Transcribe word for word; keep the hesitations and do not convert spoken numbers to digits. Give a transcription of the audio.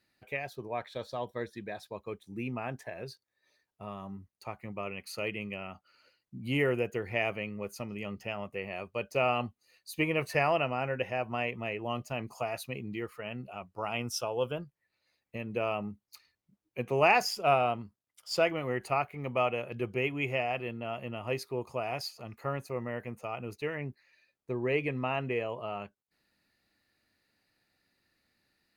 Cast with Waukesha South varsity basketball coach Lee Montez, um, talking about an exciting uh, year that they're having with some of the young talent they have. But um, speaking of talent, I'm honored to have my my longtime classmate and dear friend uh, Brian Sullivan. And um, at the last um, segment, we were talking about a, a debate we had in uh, in a high school class on currents of American thought, and it was during the Reagan Mondale uh,